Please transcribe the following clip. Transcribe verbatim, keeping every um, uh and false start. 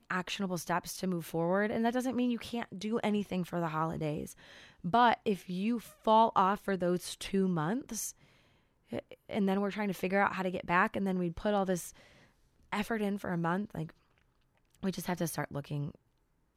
actionable steps to move forward. And that doesn't mean you can't do anything for the holidays. But if you fall off for those two months and then we're trying to figure out how to get back, and then we put all this effort in for a month, like, we just have to start looking